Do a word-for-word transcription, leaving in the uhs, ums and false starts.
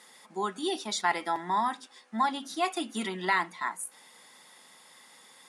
بوردی کشور دانمارک مالکیت گرینلند هست.